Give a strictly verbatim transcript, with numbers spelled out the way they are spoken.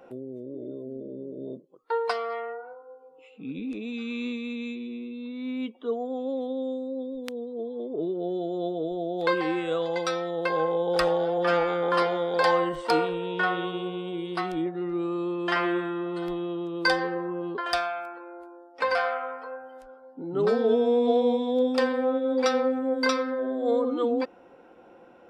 几多有心人，怒怒